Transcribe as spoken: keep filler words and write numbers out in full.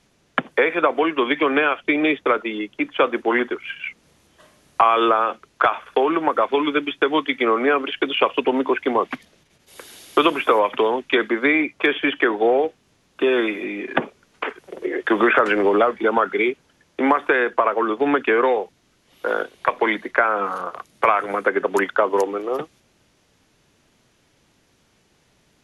Έχετε απόλυτο δίκιο, ναι, αυτή είναι η στρατηγική της αντιπολίτευσης. Αλλά καθόλου μα καθόλου δεν πιστεύω ότι η κοινωνία βρίσκεται σε αυτό το μήκος κύματος. Δεν το πιστεύω αυτό, και επειδή και εσείς και εγώ και, και ο κ. Χατζηνικολάου και η κυρία Μακρύ είμαστε, παρακολουθούμε καιρό ε, τα πολιτικά πράγματα και τα πολιτικά δρόμενα.